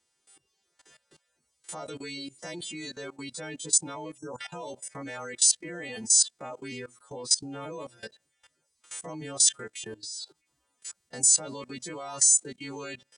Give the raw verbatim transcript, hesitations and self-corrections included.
Father, we thank you that we don't just know of your help from our experience, but we, of course, know of it from your scriptures. And so, Lord, we do ask that you would